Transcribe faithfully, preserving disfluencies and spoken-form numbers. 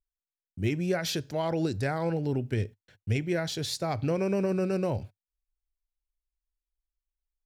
Maybe I should throttle it down a little bit. Maybe I should stop. No, no, no, no, no, no, no.